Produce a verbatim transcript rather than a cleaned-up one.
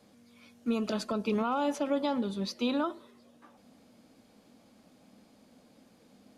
Mientras continuaba desarrollando su estilo.